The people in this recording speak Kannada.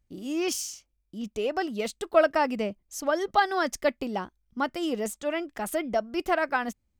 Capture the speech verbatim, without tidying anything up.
ಈಶ್ಶ್! ಈ ಟೇಬಲ್ ಎಷ್ಟ್ ಕೊಳಕಾಗಿದೆ, ಸ್ವಲ್ಪನೂ ಅಚ್ಕಟ್ಟಿಲ್ಲ ಮತ್ತೆ ಈ ರೆಸ್ಟೋರೆಂಟ್ ಕಸದ್ ಡಬ್ಬಿ ಥರ ಕಾಣಿಸ್ತಿದೆ.